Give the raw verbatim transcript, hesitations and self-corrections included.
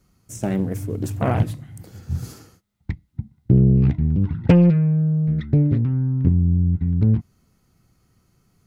Same riff for this part. All right.